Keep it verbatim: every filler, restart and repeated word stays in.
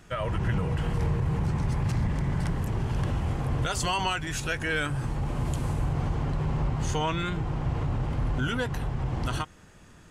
Der Autopilot. Das war mal die Strecke von Lübeck nach Hamburg.